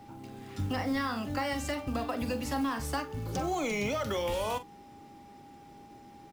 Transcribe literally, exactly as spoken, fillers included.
Nggak nyangka ya, Chef, Bapak juga bisa masak. Oh iya dong.